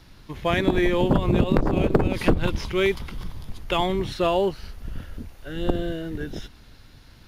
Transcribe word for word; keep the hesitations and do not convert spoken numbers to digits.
We're finally over on the other side where I can head straight down south, and it's